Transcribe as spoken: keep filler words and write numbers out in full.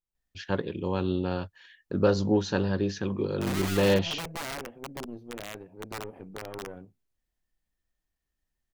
الشرقي اللي هو ال- البسبوسة، الهريسة، الج- الحاجات الجلاش. دي عادي، الحاجات دي بالنسبة لي عادي، الحاجات دي أنا بحبها أوي يعني.